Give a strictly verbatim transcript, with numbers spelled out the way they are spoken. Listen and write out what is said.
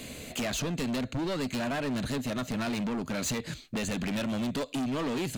que a su entender pudo declarar emergencia nacional e involucrarse desde el primer momento y no lo hizo.